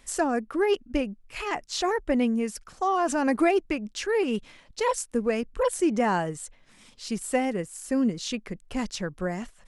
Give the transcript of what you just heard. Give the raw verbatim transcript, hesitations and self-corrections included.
saw a great big cat sharpening his claws on a great big tree, just the way Pussy does," she said as soon as she could catch her breath.